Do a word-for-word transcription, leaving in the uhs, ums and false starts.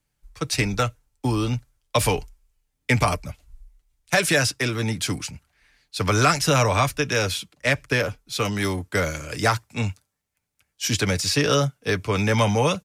på Tinder uden at få en partner. halvfjerds elleve ni tusind. Så hvor lang tid har du haft det der app der, som jo gør jagten systematiseret øh, på en nemmere måde?